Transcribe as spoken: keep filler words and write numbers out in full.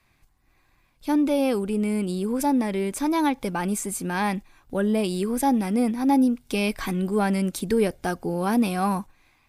현대에 우리는 이 호산나를 찬양할 때 많이 쓰지만 원래 이 호산나는 하나님께 간구하는 기도였다고 하네요.